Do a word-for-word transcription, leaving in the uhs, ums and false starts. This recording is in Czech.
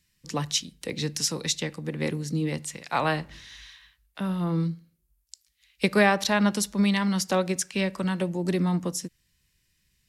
tlačí. Takže to jsou ještě jakoby dvě různé věci. Ale um, jako já třeba na to vzpomínám nostalgicky jako na dobu, kdy mám pocit,